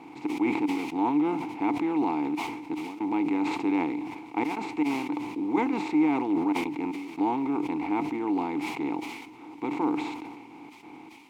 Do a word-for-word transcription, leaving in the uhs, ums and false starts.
so we can live longer, happier lives, is one of my guests today. I asked Dan, where does Seattle rank in the longer and happier life scale? But first,